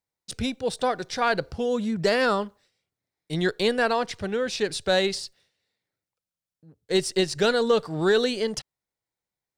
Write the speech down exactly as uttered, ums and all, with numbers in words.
people start to try to pull you down and you're in that entrepreneurship space, it's it's going to look really intense.